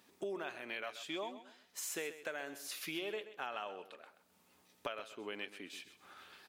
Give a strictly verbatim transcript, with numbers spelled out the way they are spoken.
una generación se transfiere a la otra para su beneficio.